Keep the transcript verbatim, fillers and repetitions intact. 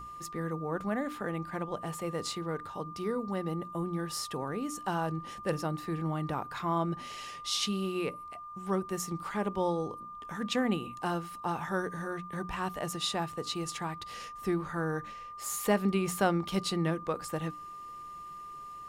Spirit Award winner for an incredible essay that she wrote called Dear Women, Own Your Stories, uh, that is on food and wine dot com. She wrote this incredible her journey of uh, her, her her path as a chef that she has tracked through her seventy-some kitchen notebooks that have